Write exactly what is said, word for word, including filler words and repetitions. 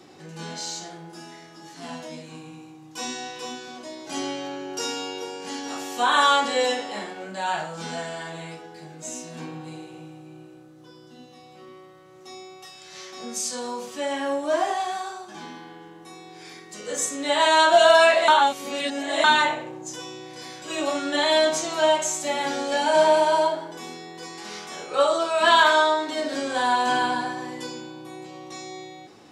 the mission of happy. I'll find it and I'll let it consume me. And so farewell to this never-ending night. We were meant to extend love and roll around in the light.